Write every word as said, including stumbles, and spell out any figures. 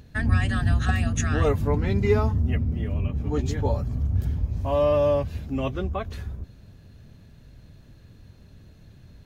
Turn right on Ohio Drive. We're from India? Yep, we all are from Which India. Which part? Uh, northern part.